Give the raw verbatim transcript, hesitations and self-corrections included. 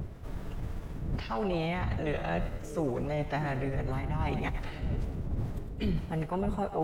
เท่านี้เหลือศูนย์ในแต่ละเดือนรายได้เนี่ยมันก็ไม่ค่อยโอ